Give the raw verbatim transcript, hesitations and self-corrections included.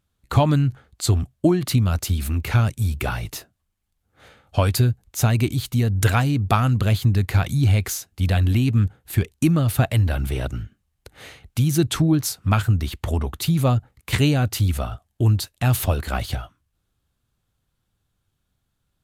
Kommen zum ultimativen K I-Guide. Heute zeige ich dir drei bahnbrechende K I-Hacks, die dein Leben für immer verändern werden. Diese Tools machen dich produktiver, kreativer und erfolgreicher.